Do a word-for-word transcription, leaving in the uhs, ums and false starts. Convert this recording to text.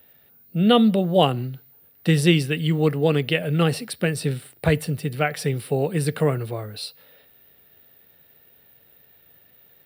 Number one disease that you would want to get a nice expensive patented vaccine for is the coronavirus.